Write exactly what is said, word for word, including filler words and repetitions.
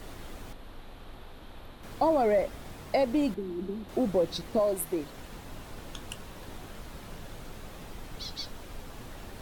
O nwere ebe ị ga-aga ụbọchị Tọzdee.